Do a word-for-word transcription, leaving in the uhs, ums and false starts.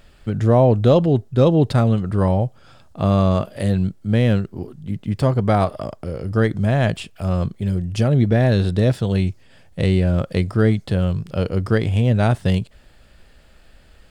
draw, double double time limit draw, uh, and man, you, you talk about a, a great match. Um, you know, Johnny B. Bad is definitely a uh, a great um, a, a great hand, I think.